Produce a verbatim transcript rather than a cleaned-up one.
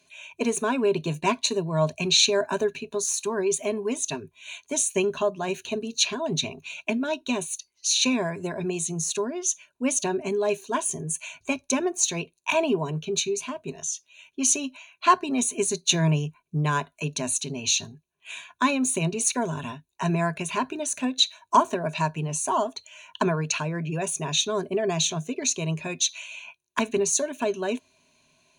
It is my way to give back to the world and share other people's stories and wisdom. This thing called life can be challenging, and my guests share their amazing stories, wisdom, and life lessons that demonstrate anyone can choose happiness. You see, happiness is a journey, not a destination. I am Sandy Scarlatta, America's happiness coach, author of Happiness Solved. I'm a retired U S national and international figure skating coach. I've been a certified life